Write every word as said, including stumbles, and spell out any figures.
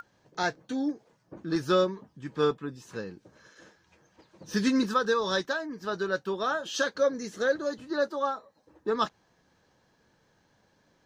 à tous les hommes du peuple d'Israël. C'est une mitzvah de Horaïta, une mitzvah de la Torah. Chaque homme d'Israël doit étudier la Torah. Il y a marqué